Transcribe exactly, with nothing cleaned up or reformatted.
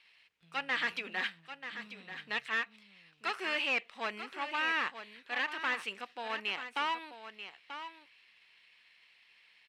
ก็นานอยู่นะก็นานอยู่นะนะคะก็คือเหตุผลเพราะว่ารัฐบาลสิงคโปร์เนี่ยต้อง